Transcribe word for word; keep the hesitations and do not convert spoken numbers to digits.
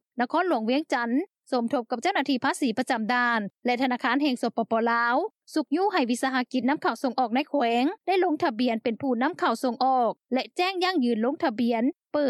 นครหลวงเวียงจันทน์สมทบกับเจ้าหน้าที่ภาษีประจำด่านและธนาคารแห่งสปป.ลาวสุกยุให้วิสาหกิจนำเข้าส่งออกในแขวงได้ลงทะเบียนเป็นผู้นำเข้าส่งออกและแจ้งยั่งยืนลงทะเบียนเปิ